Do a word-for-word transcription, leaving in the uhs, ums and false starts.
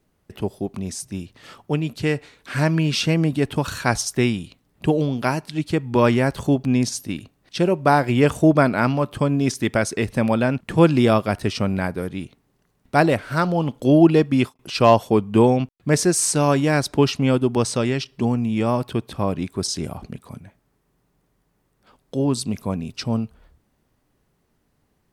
تو خوب نیستی، اونی که همیشه میگه تو خسته ای، تو اونقدری که باید خوب نیستی. چرا بقیه خوبن اما تو نیستی؟ پس احتمالاً تو لیاقتشون نداری. بله، همون غول بی شاخ و دم مثل سایه از پشت میاد و با سایش دنیا تو تاریک و سیاه میکنه. قوز میکنی چون